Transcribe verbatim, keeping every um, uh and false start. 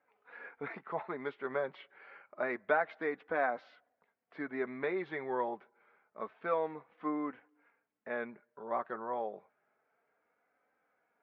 They call me Mister Mensch. A backstage pass to the amazing world of film, food, and rock and roll.